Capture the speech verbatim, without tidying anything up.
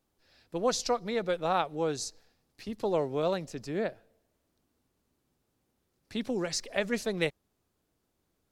But what struck me about that was people are willing to do it. People risk everything they